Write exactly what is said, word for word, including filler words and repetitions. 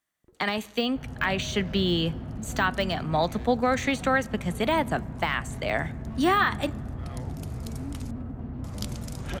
And I think I should be stopping at multiple grocery stores because it adds up fast there. Yeah, and